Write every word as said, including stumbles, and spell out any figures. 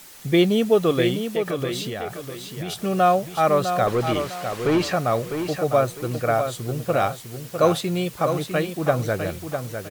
बेनि बदलै एकादशिया विष्णुनाव आरज गाबोदि बै सानाव उपवास दोनग्रा सुबुंफोरा गावसिनि पापनिफ्राय उदां जागोन।